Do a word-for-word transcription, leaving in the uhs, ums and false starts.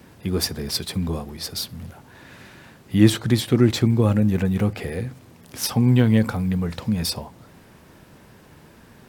이것에 대해서 증거하고 있었습니다. 예수 그리스도를 증거하는 일은 이렇게 성령의 강림을 통해서